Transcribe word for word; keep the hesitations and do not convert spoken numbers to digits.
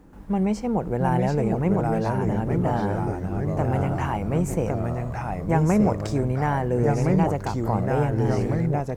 มันไม่ใช่หมดเวลาแล้วหรือยังไม่หมดเวลานะครับพี่นาแต่มันยังถ่ายไม่เสร็จยังไม่หมดคิวนี้นาเลยยังไม่น่าจะกลับก่อนได้ยังไงยังไม่น่าจะ